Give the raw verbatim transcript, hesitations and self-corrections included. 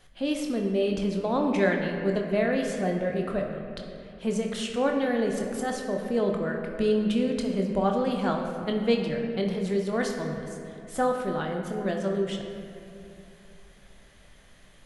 Haseman made his long journey with a very slender equipment, his extraordinarily successful fieldwork being due to his bodily health and vigor and his resourcefulness, self-reliance and resolution.